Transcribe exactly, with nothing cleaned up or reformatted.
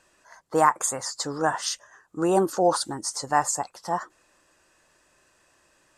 the Axis to rush reinforcements to their sector.